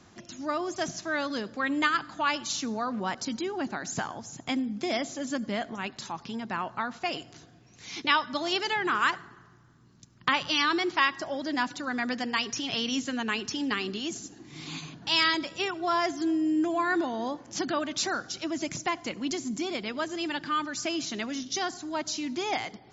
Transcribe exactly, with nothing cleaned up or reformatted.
throws us for a loop. We're not quite sure what to do with ourselves. And this is a bit like talking about our faith. Now, believe it or not, I am, in fact, old enough to remember the nineteen eighties and the nineteen nineties. And it was normal to go to church. It was expected. We just did it. It wasn't even a conversation. It was just what you did.